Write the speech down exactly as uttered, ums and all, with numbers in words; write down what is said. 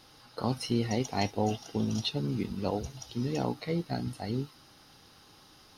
嗰次喺大埔半春園路見到有雞蛋仔